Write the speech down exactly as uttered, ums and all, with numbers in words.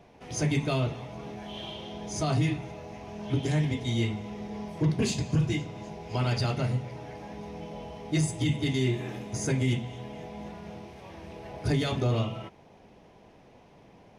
संगीतकार साहिल लुधियानवी की ये उत्कृष्ट कृति माना जाता है। इस गीत के लिए संगीत खयाम द्वारा